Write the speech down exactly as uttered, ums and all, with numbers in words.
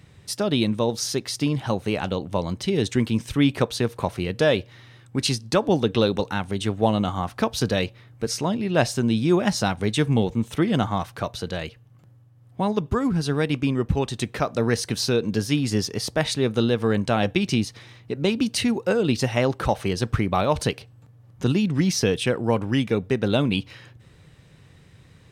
The study involves sixteen healthy adult volunteers drinking three cups of coffee a day, which is double the global average of one and a half cups a day, but slightly less than the U S average of more than three and a half cups a day. While the brew has already been reported to cut the risk of certain diseases, especially of the liver and diabetes, it may be too early to hail coffee as a prebiotic. The lead researcher, Rodrigo Bibiloni,